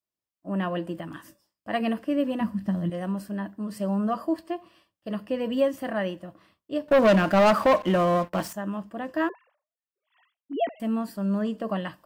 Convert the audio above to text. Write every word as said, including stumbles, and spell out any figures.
una vueltita más. Para que nos quede bien ajustado, le damos una, un segundo ajuste, que nos quede bien cerradito. Y después, bueno, acá abajo lo pasamos por acá. Y hacemos un nudito con las